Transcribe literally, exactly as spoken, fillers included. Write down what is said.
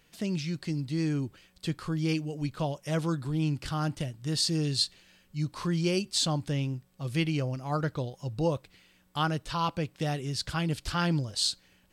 things you can do to create what we call evergreen content. This is, you create something, a video, an article, a book, on a topic that is kind of timeless.